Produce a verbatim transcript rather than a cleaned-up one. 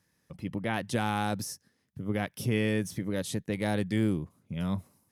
People got jobs. People got kids. People got shit they got to do, you know?